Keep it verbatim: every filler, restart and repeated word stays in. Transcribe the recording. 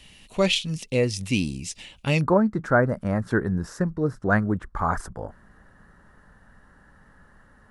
Questions as these, I am going to try to answer in the simplest language possible.